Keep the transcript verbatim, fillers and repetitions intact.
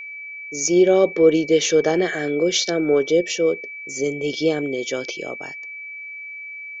زیرا بریده شدن انگشتم موجب شد زندگیم نجات یابد.